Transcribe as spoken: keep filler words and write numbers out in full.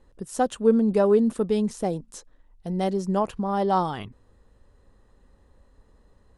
but such women go in for being saints, and that is not my line.